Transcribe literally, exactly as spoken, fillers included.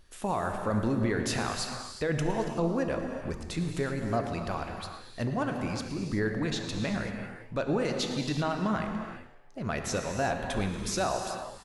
Far from Bluebeard's house, there dwelt a widow with two very lovely daughters, and one of these Bluebeard wished to marry, but which he did not mind. They might settle that between themselves.